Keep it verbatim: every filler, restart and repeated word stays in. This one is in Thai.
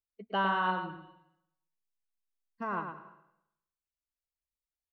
ติดตามค่ะ